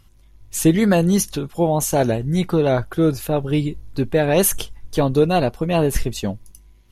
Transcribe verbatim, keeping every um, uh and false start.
C'est l'humaniste provençal Nicolas Claude Fabri de Peiresc qui en donna la première description.